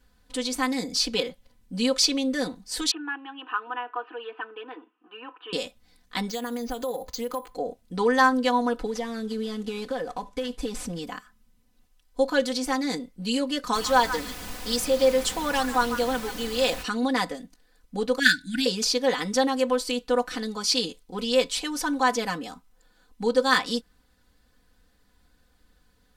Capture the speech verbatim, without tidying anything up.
주지사는 십일 뉴욕 시민 등 수십만 명이 방문할 것으로 예상되는 뉴욕주에 안전하면서도 즐겁고 놀라운 경험을 보장하기 위한 계획을 업데이트했습니다. 호컬 주지사는 뉴욕에 거주하든 이 세대를 초월한 광경을 보기 위해 방문하든 모두가 올해 일식을 안전하게 볼 수 있도록 하는 것이 우리의 최우선 과제라며 모두가 이